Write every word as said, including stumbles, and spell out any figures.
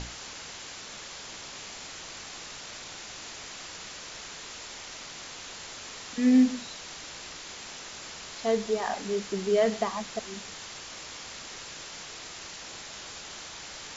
مم. شادية بجد عسل.